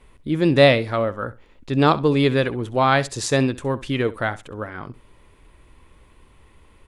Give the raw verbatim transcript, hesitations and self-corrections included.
Even they, however, did not believe that it was wise to send the torpedo craft around.